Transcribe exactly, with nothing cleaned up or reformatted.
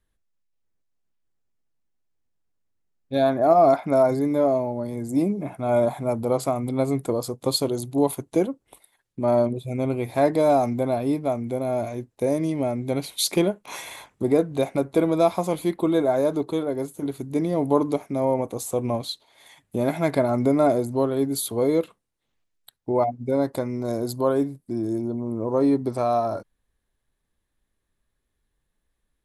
يعني اه احنا عايزين نبقى مميزين. احنا احنا الدراسة عندنا لازم تبقى ستاشر اسبوع في الترم. ما مش هنلغي حاجة، عندنا عيد عندنا عيد تاني ما عندناش مشكلة. بجد احنا الترم ده حصل فيه كل الأعياد وكل الأجازات اللي في الدنيا، وبرضه احنا هو ما تأثرناش. يعني احنا كان عندنا أسبوع العيد الصغير، وعندنا كان أسبوع العيد اللي من قريب بتاع